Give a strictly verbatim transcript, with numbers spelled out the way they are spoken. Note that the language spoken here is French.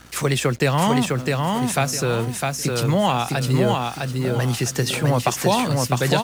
Il faut aller sur le terrain, il faut aller sur le terrain, face, euh, face effectivement à, à, des, à des manifestations, manifestations parfois, parfois, parfois.